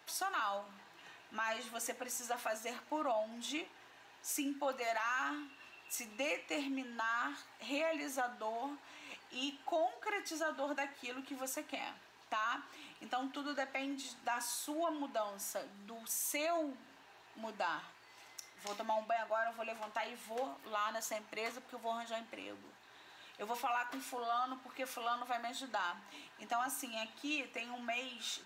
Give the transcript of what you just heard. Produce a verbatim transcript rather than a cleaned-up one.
opcional, mas você precisa fazer por onde, se empoderar, se determinar realizador e concretizador daquilo que você quer, tá? Então tudo depende da sua mudança, do seu mudar. Vou tomar um banho agora, eu vou levantar e vou lá nessa empresa porque eu vou arranjar emprego. Eu vou falar com fulano porque fulano vai me ajudar. Então assim, aqui tem um mês